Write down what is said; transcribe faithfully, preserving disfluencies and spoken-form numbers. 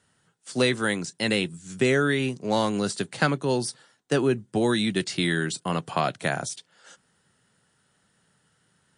flavorings, and a very long list of chemicals that would bore you to tears on a podcast.